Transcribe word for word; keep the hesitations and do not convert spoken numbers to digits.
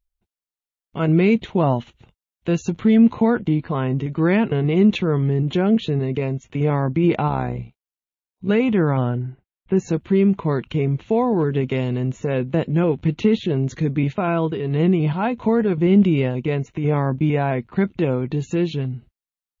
On May twelfth, the Supreme Court declined to grant an interim injunction against the R B I. Later on, the Supreme Court came forward again and said that no petitions could be filed in any High Court of India against the R B I crypto decision.